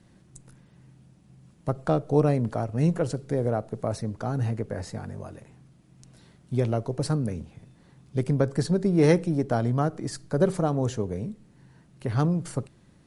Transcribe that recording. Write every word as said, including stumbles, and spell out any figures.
पक्का कोरा इनकार नहीं कर सकते अगर आपके पास इम्कान है कि पैसे आने वाले हैं। ये अल्लाह को पसंद नहीं है। लेकिन बदकिस्मती ये है कि ये तालीमात इस कदर फरामोश हो गई कि हम